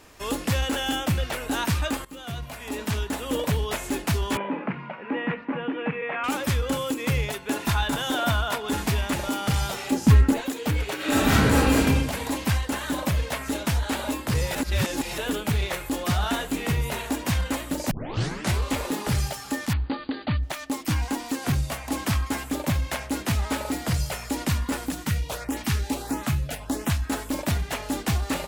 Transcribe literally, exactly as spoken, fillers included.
وكلام الأحبة فيه هدوء وسكون، ليش تغري عيوني بالحلا والجمال، ليش تغري عيوني بالحلا والجمال، ليش ترمي فؤادي.